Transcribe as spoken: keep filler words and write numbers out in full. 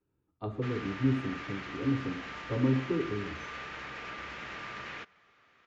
ꯑꯐꯕ ꯔꯤꯚ꯭ꯌꯨꯁꯤꯡ ꯐꯪꯈꯤ ꯑꯃꯁꯨꯡ ꯀꯃꯔꯁꯤꯌꯦꯜ ꯑꯣꯏꯅ